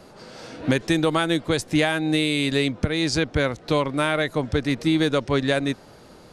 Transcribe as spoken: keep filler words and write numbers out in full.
mettendo mano in questi anni le imprese per tornare competitive dopo gli anni